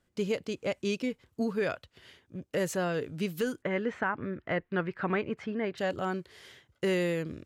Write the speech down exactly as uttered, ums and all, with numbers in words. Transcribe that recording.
Det her, det er ikke uhørt. Altså, vi ved alle sammen, at når vi kommer ind i teenagealderen, øh,